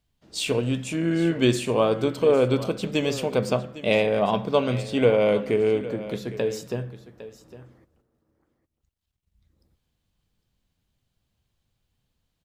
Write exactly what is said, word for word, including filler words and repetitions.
sur YouTube et sur euh, d'autres euh, d'autres types d'émissions comme ça. Et euh, un peu dans le même style euh, que, que, que ceux que tu avais cités.